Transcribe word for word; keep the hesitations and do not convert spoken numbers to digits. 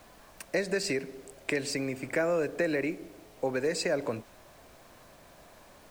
Es decir, que el significado de Teleri obedece al contexto.